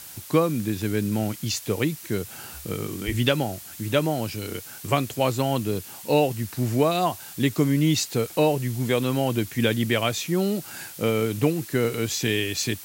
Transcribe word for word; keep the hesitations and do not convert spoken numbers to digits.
comme des événements historiques, euh, évidemment. Évidemment, je, vingt-trois ans de, hors du pouvoir, les communistes hors du gouvernement depuis la libération, euh, donc euh, c'est, c'est